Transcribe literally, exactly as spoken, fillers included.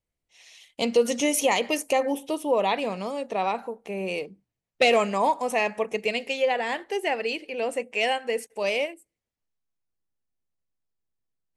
Entonces yo decía, ay, pues qué a gusto su horario, ¿no? De trabajo, que... Pero no, o sea, porque tienen que llegar antes de abrir y luego se quedan después.